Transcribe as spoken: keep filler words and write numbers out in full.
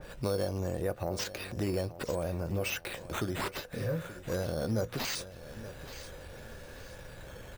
når en japansk dirigent og en norsk solist uh, møtes.